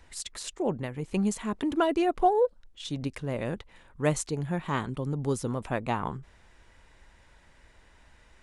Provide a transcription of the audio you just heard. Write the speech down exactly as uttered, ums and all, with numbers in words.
"Most extraordinary thing has happened, my dear Paul," she declared, resting her hand on the bosom of her gown.